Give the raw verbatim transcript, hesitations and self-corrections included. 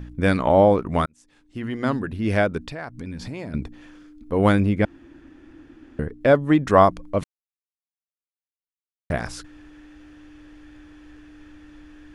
Then all at once he remembered he had the tap in his hand, but when he got there, every drop of task